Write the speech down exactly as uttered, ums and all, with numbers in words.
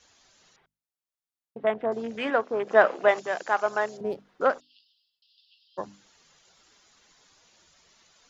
eventually relocated when the government made roads